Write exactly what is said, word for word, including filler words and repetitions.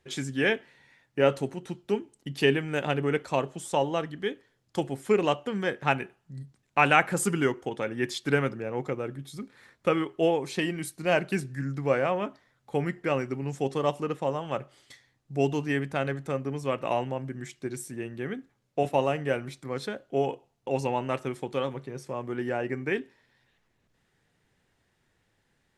çizgiye. Ya topu tuttum. İki elimle hani böyle karpuz sallar gibi topu fırlattım ve hani alakası bile yok potayla. Yetiştiremedim yani, o kadar güçsüzüm. Tabii o şeyin üstüne herkes güldü bayağı ama komik bir anıydı. Bunun fotoğrafları falan var. Bodo diye bir tane bir tanıdığımız vardı. Alman bir müşterisi yengemin. O falan gelmişti maça. O o zamanlar tabii fotoğraf makinesi falan böyle yaygın değil.